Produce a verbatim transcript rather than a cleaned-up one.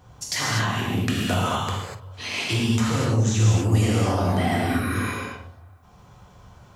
Time up. Impose your will on them.